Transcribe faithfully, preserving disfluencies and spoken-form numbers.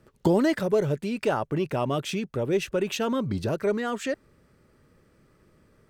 કોને ખબર હતી કે આપણી કામાક્ષી પ્રવેશ પરીક્ષામાં બીજા ક્રમે આવશે?